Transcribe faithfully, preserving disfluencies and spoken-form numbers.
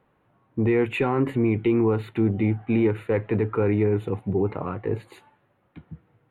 Their chance meeting was to deeply affect the careers of both artists.